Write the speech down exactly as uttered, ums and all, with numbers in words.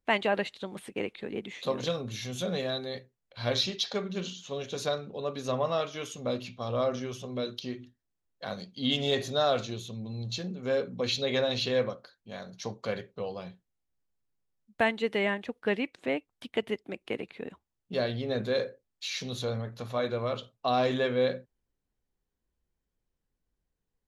bence araştırılması gerekiyor diye Tabii düşünüyorum. canım, düşünsene yani her şey çıkabilir. Sonuçta sen ona bir zaman harcıyorsun, belki para harcıyorsun, belki yani iyi niyetine harcıyorsun bunun için ve başına gelen şeye bak. Yani çok garip bir olay. Bence de yani çok garip ve dikkat etmek gerekiyor. Ya yine de şunu söylemekte fayda var. Aile ve